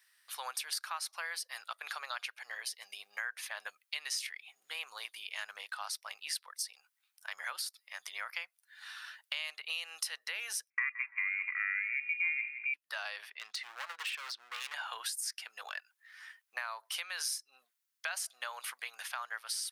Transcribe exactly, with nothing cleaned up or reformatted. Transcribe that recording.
influencers, cosplayers, and up-and-coming entrepreneurs in the nerd fandom industry, namely the anime, cosplay, and esports scene. I'm your host, Anthony Orke, and in today's dive into one of the show's main hosts, Kim Nguyen. Now, Kim is best known for being the founder of a